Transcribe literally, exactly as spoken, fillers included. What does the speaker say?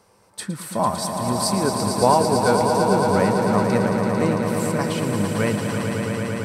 too fast, you'll see that the bar will go into the red and I'll get a big flashing red